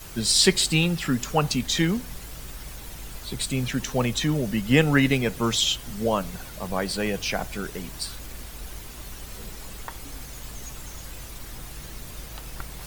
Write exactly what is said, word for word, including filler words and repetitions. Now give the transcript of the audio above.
sixteen through twenty-two. sixteen through twenty-two. We'll begin reading at verse one of Isaiah chapter eight.